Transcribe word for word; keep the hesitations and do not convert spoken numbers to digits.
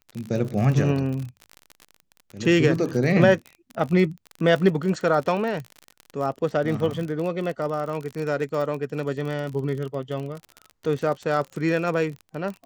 तुम पहले पहुंच जाओ, तुम हम्म पहले ठीक है। शुरू तो तो करें। मैं अपनी मैं अपनी बुकिंग्स कराता हूँ मैं। तो आपको सारी हाँ हाँ। इन्फॉर्मेशन दे दूंगा कि मैं कब आ रहा हूँ, कितनी तारीख को आ रहा हूँ, कितने बजे मैं भुवनेश्वर पहुंच जाऊंगा। तो इस हिसाब से आप फ्री रहना भाई, है ना।